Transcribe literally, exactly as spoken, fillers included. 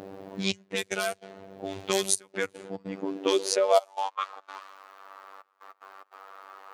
íntegra, com todo o seu perfume, com todo o seu aroma.